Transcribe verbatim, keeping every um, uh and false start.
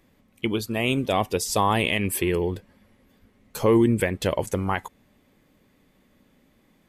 It was named after Cy Endfield, co-inventor of the microwave.